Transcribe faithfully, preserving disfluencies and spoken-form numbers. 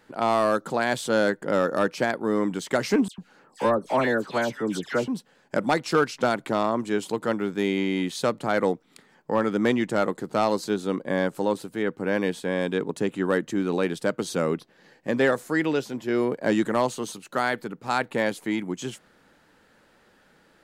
our class, uh, our, our chat room discussions, or our on-air classroom discussions at mike church dot com. Just look under the subtitle or under the menu title, Catholicism and Philosophia Perennis, and it will take you right to the latest episodes. And they are free to listen to. Uh, you can also subscribe to the podcast feed, which is